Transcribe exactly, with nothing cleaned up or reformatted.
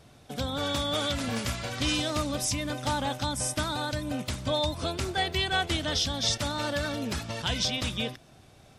Kıyılıp senin kara kasların, dolkınday bira bira şaşların, hay jerge